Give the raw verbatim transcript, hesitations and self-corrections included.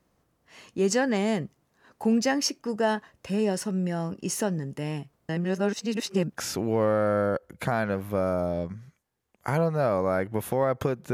예전엔 공장 식구가 대여섯 명 있었는데 were kind of uh, I don't know, like before I put the